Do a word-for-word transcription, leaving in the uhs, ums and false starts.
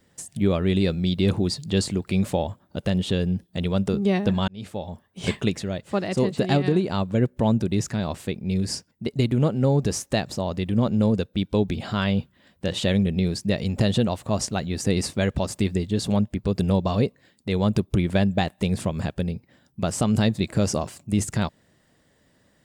you are really a media who's just looking for attention and you want to, yeah. the money for yeah. the clicks, right? For the so attention, the elderly yeah. are very prone to this kind of fake news. They, they do not know the steps, or they do not know the people behind that sharing the news. Their intention, of course, like you say, is very positive. They just want people to know about it. They want to prevent bad things from happening. But sometimes because of this kind of